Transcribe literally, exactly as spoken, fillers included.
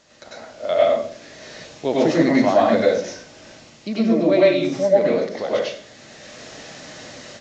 uh, we'll frequently find that even the way you formulate the question